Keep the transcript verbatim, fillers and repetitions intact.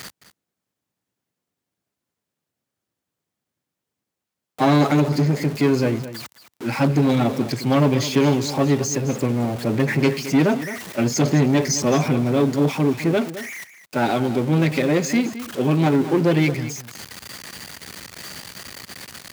اه انا كنت فاكر كده زي لحد ما كنت في مرة بشتري أنا وأصحابي، بس إحنا كنا طالبين حاجات كتيرة. الستاف هناك الصراحة لما لقوا الجو حر وكده فقاموا جابوا لنا كراسي قبل ما الأوردر يجهز.